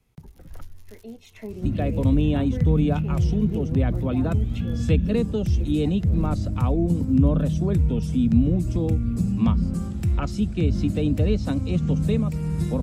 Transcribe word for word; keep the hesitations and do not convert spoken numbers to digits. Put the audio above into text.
Economía, historia, asuntos de actualidad, secretos y enigmas aún no resueltos y mucho más. Así que si te interesan estos temas, por